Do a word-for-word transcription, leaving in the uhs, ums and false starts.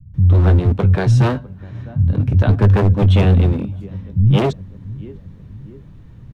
Tuhan yang perkasa, dan kita angkatkan pujian ini. Yesus